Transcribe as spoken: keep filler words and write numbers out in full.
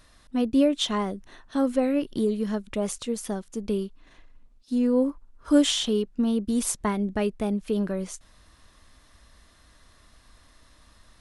My dear child, how very ill you have dressed yourself today, you whose shape may be spanned by ten fingers.